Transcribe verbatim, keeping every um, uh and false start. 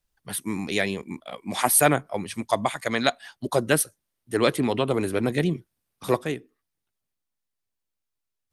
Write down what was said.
يعني محسنه او مش مقبحه كمان، لا مقدسه. دلوقتي الموضوع ده بالنسبه لنا جريمه اخلاقيه.